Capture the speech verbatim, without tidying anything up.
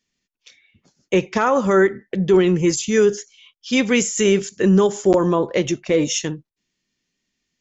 A cowherd during his youth, he received no formal education.